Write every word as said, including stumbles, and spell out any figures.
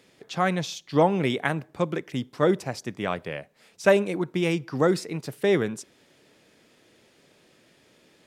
China strongly and publicly protested the idea, saying it would be a gross interference